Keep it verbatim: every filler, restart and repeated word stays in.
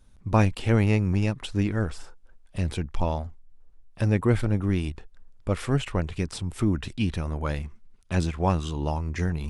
"By carrying me up to the earth," answered Paul, and the griffin agreed, but first went to get some food to eat on the way, as it was a long journey.